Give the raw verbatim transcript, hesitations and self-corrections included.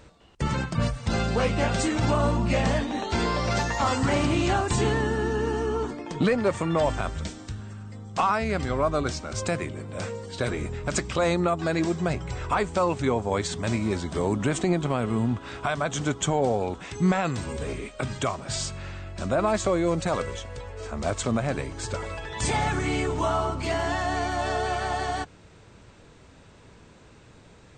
Wake up to Wogan on Radio two. Linda from Northampton. I am your other listener. Steady, Linda. Steady. That's a claim not many would make. I fell for your voice many years ago. Drifting into my room, I imagined a tall, manly Adonis. And then I saw you on television. And that's when the headache started. Terry Wogan.